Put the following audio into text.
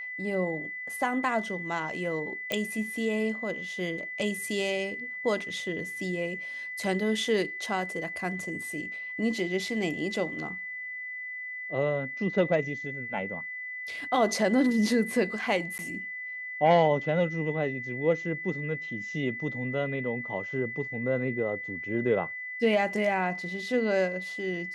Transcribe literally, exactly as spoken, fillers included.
有三大种嘛，有 A C C A 或者是 A C A 或者是 C A，全都是 Chartered Accountancy。你指的是哪一种呢？呃，注册会计师是哪一种啊？哦，全都是注册会计。哦，全都是注册会计，只不过是不同的体系、不同的那种考试、不同的那个组织，对吧？对呀，对呀，只是这个是